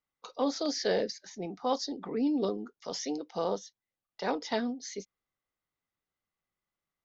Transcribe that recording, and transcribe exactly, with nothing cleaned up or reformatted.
It also serves as an important green lung for Singapore's downtown city.